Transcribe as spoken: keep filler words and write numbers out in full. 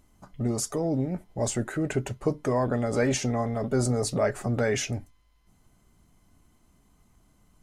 Lewis Golden was recruited to put the organization on a business-like foundation.